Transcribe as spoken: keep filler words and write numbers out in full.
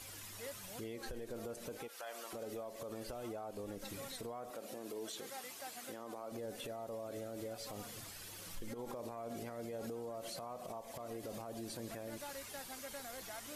एक से लेकर दस तक के प्राइम नंबर है जो आपको हमेशा याद होने चाहिए। शुरुआत करते हैं दो से। यहाँ भाग गया चार बार, यहाँ गया सात, फिर दो का भाग यहाँ गया दो बार, सात आपका एक अभाज्य संख्या है।